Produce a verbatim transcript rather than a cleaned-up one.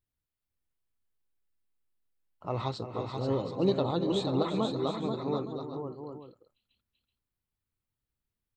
على حسب على حسب اقول لك على حاجه. بص، اللحمه اللحمه اللي هو